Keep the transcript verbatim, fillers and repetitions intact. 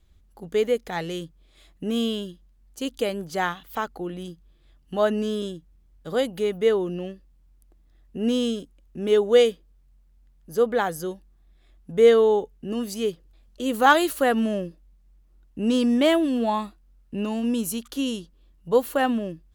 Kupede kale ni tikenja fakoli moni ruegebewonu ni mewe zoblazo beonuvie ivoirifuemu ni mémois nu miziki bofuemu